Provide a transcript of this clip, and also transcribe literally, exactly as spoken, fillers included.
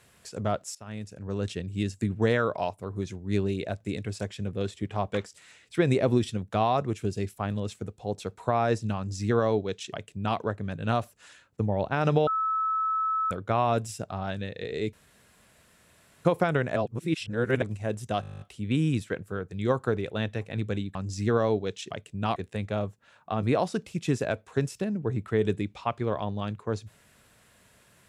about science and religion. He is the rare author who's really at the intersection of those two topics. He's written The Evolution of God, which was a finalist for the Pulitzer Prize, Non-Zero, which I cannot recommend enough, The Moral Animal, They're Gods, uh, and a, a co-founder and nerd heads dot t v. He's written for The New Yorker, The Atlantic, anybody on Zero, which I cannot think of. Um, he also teaches at Princeton, where he created the popular online course